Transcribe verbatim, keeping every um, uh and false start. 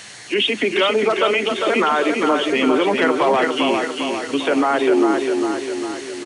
justificando exatamente o cenário que nós temos. Eu não quero falar aqui do cenário